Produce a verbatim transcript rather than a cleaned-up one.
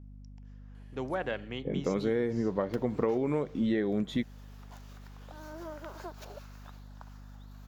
The weather made me Entonces mi papá se compró uno y llegó un chico